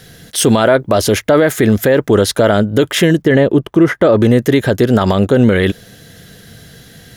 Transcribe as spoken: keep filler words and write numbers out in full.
सुमाराक बासश्टाव्या फिल्मफॅर पुरस्कारांत दक्षिण तिणें उत्कृश्ट अभिनेत्री खातीर नामांकन मेळयलें.